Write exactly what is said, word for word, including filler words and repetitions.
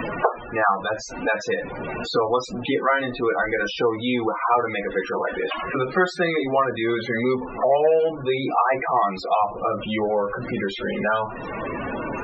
Now, that's that's it. So let's get right into it. I'm going to show you how to make a picture like this. So the first thing that you want to do is remove all the icons off of your computer screen. Now,